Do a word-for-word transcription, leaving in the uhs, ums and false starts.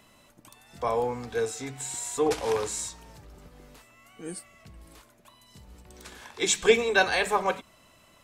bauen. Der sieht so aus. Ich bringe ihn dann einfach mal die